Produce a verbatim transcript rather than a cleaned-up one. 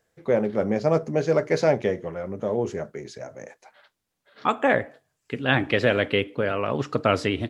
niin kyllä minä sanoin, että me siellä kesän keikoilla on noita uusia biisejä veetä. Okei. Okay. Kyllähän kesällä keikkoja ollaan, uskotaan siihen.